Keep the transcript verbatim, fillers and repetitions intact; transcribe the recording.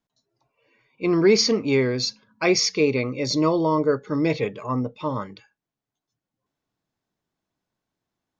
In recent years, ice skating is no longer permitted on the pond.